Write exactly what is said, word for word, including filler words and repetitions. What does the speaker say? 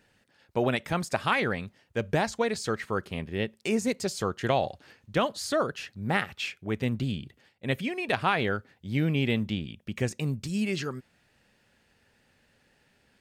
But when it comes to hiring, the best way to search for a candidate isn't to search at all. Don't search, match with Indeed. And if you need to hire, you need Indeed, because Indeed is your